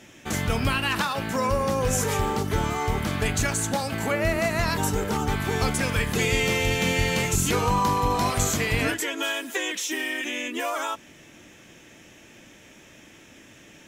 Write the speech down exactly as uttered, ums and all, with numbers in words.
No matter how broke, so broke, they just won't quit, quit until they fix your shit. We can then fix shit in your house.